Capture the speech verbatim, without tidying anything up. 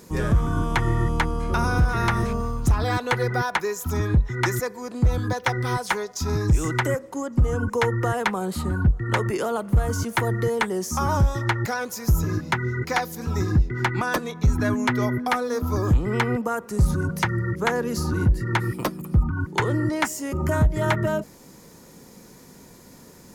Yeah. Ah, Charlie, I know they bab this thing. This a good name, better pass riches. You take good name, go buy mansion. No be all advice you for the listen. Oh, can't you see carefully? Money is the root of all evil. Mmm, but it's sweet, very sweet. Only see God,